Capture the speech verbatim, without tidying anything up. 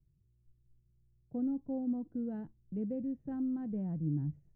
この項目はレベルさんまであります。